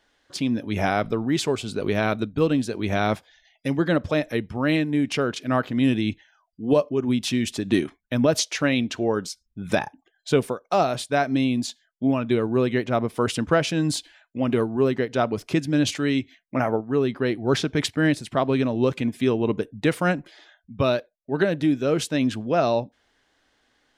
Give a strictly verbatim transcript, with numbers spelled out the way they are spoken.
team that we have, the resources that we have, the buildings that we have, and we're going to plant a brand new church in our community, what would we choose to do? And let's train towards that. So for us, that means we want to do a really great job of first impressions. We want to do a really great job with kids ministry. We want to have a really great worship experience. It's probably going to look and feel a little bit different, but we're going to do those things well.